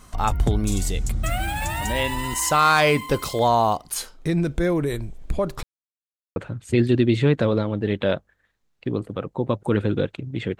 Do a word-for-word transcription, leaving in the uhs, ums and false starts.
Apple Music. I'm inside the clot. In the building. Pod কথা sell যদি বেশি হয় তাহলে আমাদের এটা কি বলতে পারো কোপ আপ করে ফেলবে আর কি বিষয়টা।